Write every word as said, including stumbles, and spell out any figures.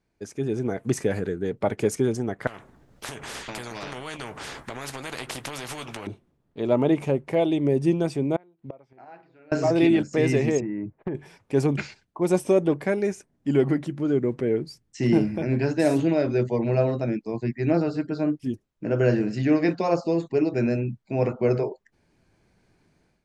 Es que se hacen, a- es que ajedrez de parque es que se hacen acá. Que son como, bueno, vamos a poner equipos de fútbol. El América de Cali, Medellín Nacional, Barcelona, Ah, que son las Madrid y el esquinas, sí, sí, P S G, sí. que son cosas todas locales y luego equipos europeos. Sí, en mi casa teníamos uno de, de Fórmula uno también, todos ficticios. No, esos siempre son Sí. meras variaciones. Y yo creo que en todas las cosas pues los venden como recuerdo